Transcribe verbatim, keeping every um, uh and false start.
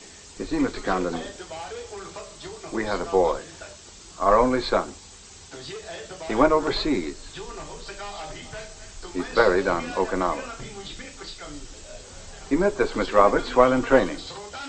You see, Mister Condon, we had a boy, our only son. He went overseas. He's buried on Okinawa. He met this Miss Roberts while in training.